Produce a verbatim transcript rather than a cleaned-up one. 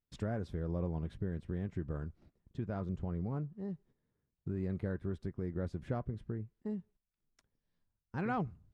stratosphere, let alone experience re-entry burn. two thousand twenty-one, eh. The uncharacteristically aggressive shopping spree, eh. I don't know.